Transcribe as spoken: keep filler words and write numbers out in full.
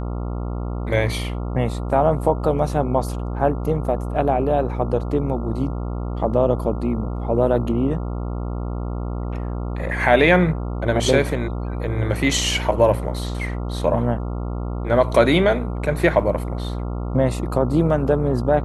ماشي. ماشي، تعال نفكر مثلا مصر، هل تنفع تتقال عليها الحضارتين موجودين؟ حضارة قديمة وحضارة جديدة. حاليا انا مش حاليا. شايف ان ان مفيش حضاره في مصر الصراحه. تمام. انما قديما كان في حضاره في مصر. ماشي، قديما ده بالنسبة لك